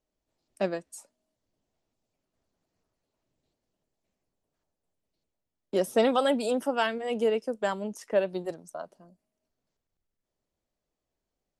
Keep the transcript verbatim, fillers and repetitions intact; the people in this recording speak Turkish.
Evet. Ya senin bana bir info vermene gerek yok. Ben bunu çıkarabilirim zaten.